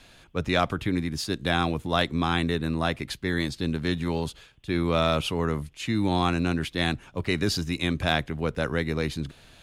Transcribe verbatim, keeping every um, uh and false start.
but the opportunity to sit down with like-minded and like-experienced individuals to uh, sort of chew on and understand, okay, this is the impact of what that regulation is.